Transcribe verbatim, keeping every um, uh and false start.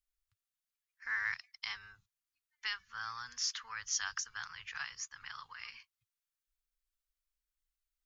Her ambivalence towards sex eventually drives the male away.